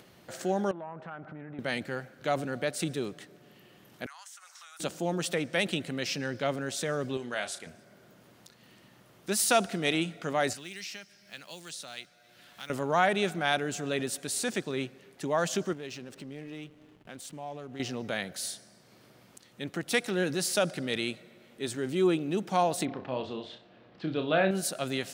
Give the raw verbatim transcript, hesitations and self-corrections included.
Former longtime community banker, Governor Betsy Duke, and also includes a former state banking commissioner, Governor Sarah Bloom Raskin. This subcommittee provides leadership and oversight on a variety of matters related specifically to our supervision of community and smaller regional banks. In particular, this subcommittee is reviewing new policy proposals through the lens of the